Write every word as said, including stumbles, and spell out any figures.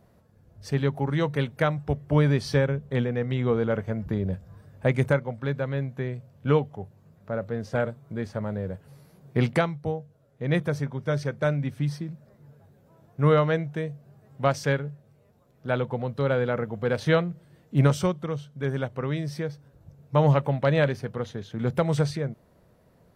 se le ocurrió que el campo puede ser el enemigo de la Argentina. Hay que estar completamente loco para pensar de esa manera. El campo, en esta circunstancia tan difícil, nuevamente va a ser la locomotora de la recuperación y nosotros, desde las provincias, vamos a acompañar ese proceso y lo estamos haciendo.